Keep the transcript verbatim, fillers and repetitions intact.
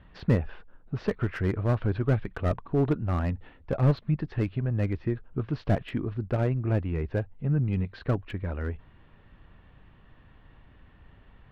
Smith, the secretary of our photographic club, called at nine to ask me to take him a negative of the statue of the dying gladiator in the Munich Sculpture Gallery.